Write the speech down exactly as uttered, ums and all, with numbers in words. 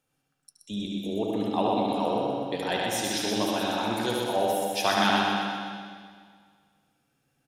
Die roten Augenbrauen bereiten sich schon auf einen Angriff auf Chang'an.